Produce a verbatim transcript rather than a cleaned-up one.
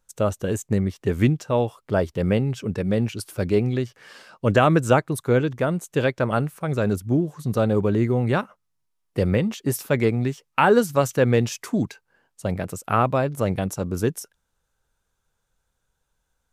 das, da ist nämlich der Windhauch gleich der Mensch und der Mensch ist vergänglich. Und damit sagt uns Kohelet ganz direkt am Anfang seines Buches und seiner Überlegungen, ja, der Mensch ist vergänglich. Alles, was der Mensch tut, sein ganzes Arbeiten, sein ganzer Besitz,